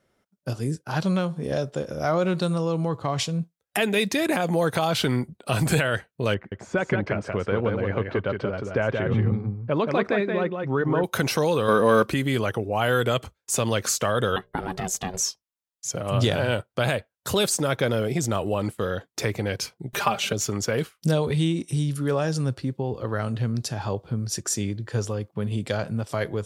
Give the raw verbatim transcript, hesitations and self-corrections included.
At least, I don't know. Yeah, the, I would have done a little more caution. And they did have more caution on their like second, second test, test with it when they, they hooked it up to that, to that statue. statue. Mm-hmm. It looked it like, like they like, like remote controlled or, or a P V like wired up some like starter from a distance. So uh, yeah. yeah, but hey, Cliff's not gonna. He's not one for taking it cautious and safe. No, he he relies on the people around him to help him succeed. Because like when he got in the fight with